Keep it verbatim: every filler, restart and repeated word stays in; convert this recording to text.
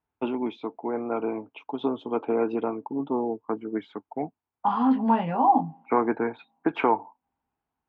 가지고 있었고 옛날에 '축구 선수가 돼야지.'라는 꿈도 가지고 있었고 아 정말요? 그러기도 했 그쵸.